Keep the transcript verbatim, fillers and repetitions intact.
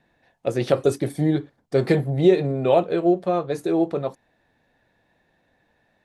Also ich habe das Gefühl, da könnten wir in Nordeuropa, Westeuropa noch